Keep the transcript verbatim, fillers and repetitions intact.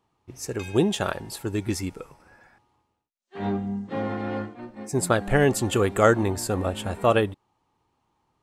A set of wind chimes for the gazebo. Since my parents enjoy gardening so much, I thought I'd